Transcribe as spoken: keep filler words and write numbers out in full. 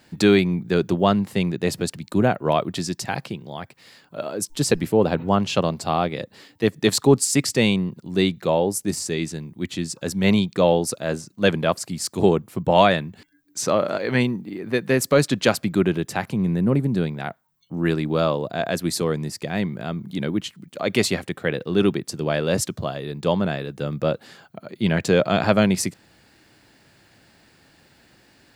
doing the the one thing that they're supposed to be good at, right, which is attacking. Like uh, as just said before, they had one shot on target. They've they've scored sixteen league goals this season, which is as many goals as Lewandowski scored for Bayern. So, I mean, they're supposed to just be good at attacking, and they're not even doing that really well, as we saw in this game, um, you know, which, which I guess you have to credit a little bit to the way Leicester played and dominated them. But, uh, you know, to uh, have only six...